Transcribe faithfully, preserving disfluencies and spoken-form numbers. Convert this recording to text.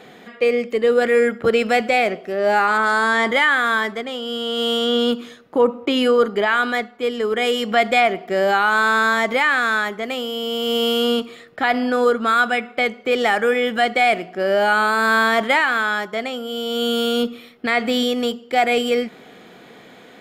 திருவருள் புரிவதற்கு ஆராதனை, கொட்டியூர் கிராமத்தில் உறைவதற்கு ஆராதனை, கண்ணூர் மாவட்டத்தில் அருள்வதற்கு ஆராதனை, நதி நிக்கரையில்